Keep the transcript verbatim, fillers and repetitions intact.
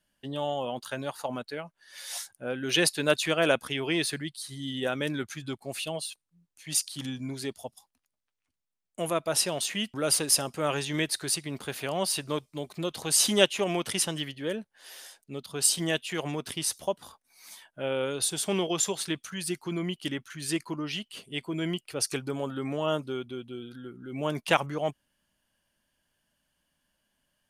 enseignant, entraîneur, formateur, euh, le geste naturel, a priori, est celui qui amène le plus de confiance puisqu'il nous est propre. On va passer ensuite, là c'est c'est un peu un résumé de ce que c'est qu'une préférence, c'est notre, donc notre signature motrice individuelle, notre signature motrice propre. Euh, ce sont nos ressources les plus économiques et les plus écologiques. Économiques parce qu'elles demandent le moins de, de- de- le, le moins de carburant